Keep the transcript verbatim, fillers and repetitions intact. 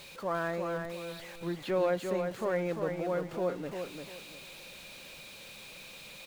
crying, crying rejoicing, rejoicing, praying, but more importantly,